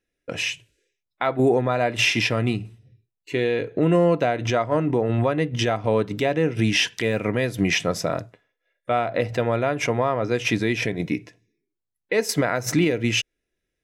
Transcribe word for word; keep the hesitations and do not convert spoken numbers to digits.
داشت، ابو عمر الشیشانی، که اونو در جهان به عنوان جهادگر ریش قرمز میشناسن و احتمالاً شما هم ازش چیزایی شنیدید. اسم اصلی ریش